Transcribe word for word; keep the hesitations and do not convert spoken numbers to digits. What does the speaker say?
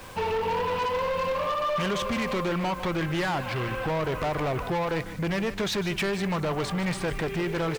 Nello spirito del motto del viaggio, il cuore parla al cuore, Benedetto sedicesimo da Westminster Cathedral